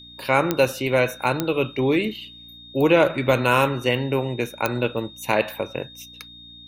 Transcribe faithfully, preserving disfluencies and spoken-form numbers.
Programm das jeweils andere durch oder übernahm Sendungen des anderen zeitversetzt.